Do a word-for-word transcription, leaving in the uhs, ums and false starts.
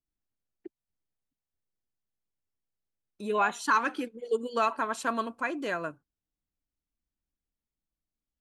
E eu achava que o Léo tava chamando o pai dela.